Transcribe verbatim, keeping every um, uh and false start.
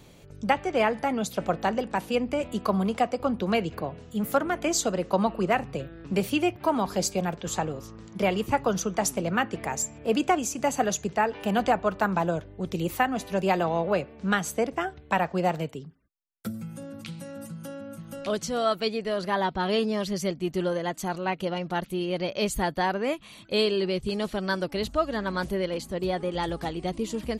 Date de alta en nuestro portal del paciente y comunícate con tu médico. Infórmate sobre cómo cuidarte. Decide cómo gestionar tu salud. Realiza consultas telemáticas. Evita visitas al hospital que no te aportan valor. Utiliza nuestro diálogo web Más Cerca para cuidar de ti. Ocho apellidos galapagueños es el título de la charla que va a impartir esta tarde el vecino Fernando Crespo, gran amante de la historia de la localidad y sus gentes.